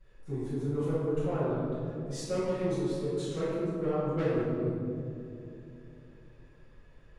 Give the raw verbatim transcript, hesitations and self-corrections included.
Through the November twilight, the stout hazel stick striking the ground regularly,